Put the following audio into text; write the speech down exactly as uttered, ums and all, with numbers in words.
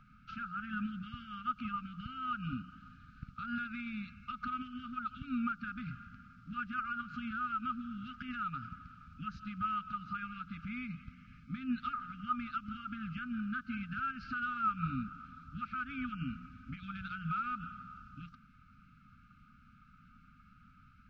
شهر المبارك رمضان الذي أكرم الله الأمة به وجعل صيامه وقيامه واستباق الخيرات فيه من أعظم أبواب الجنة دار السلام، وحري بأولي الألباب